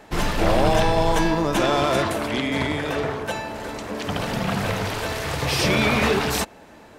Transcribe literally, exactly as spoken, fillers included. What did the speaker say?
On that field, shields